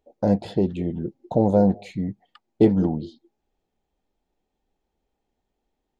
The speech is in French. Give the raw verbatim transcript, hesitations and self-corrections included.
Incrédule, convaincu, ébloui